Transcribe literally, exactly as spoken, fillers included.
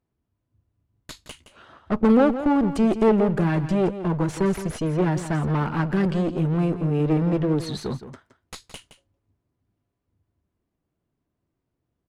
Okpomọkụ dị elu ga-adị ogo Celsius iri asaa ma agaghị enwe ohere mmiri ozuzo.